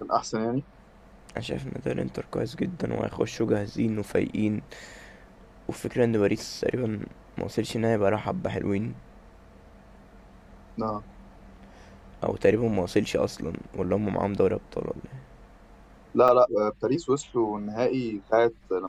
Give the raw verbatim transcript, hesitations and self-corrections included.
كان احسن يعني. انا شايف ان ده الانتر كويس جدا وهيخشوا جاهزين وفايقين، وفكرة ان باريس تقريبا ما وصلش النهائي بقى حبة حلوين، لا او تقريبا ما وصلش اصلا، ولا هم معاهم دوري ابطال ولا ايه؟ لا لا، باريس وصلوا النهائي ساعة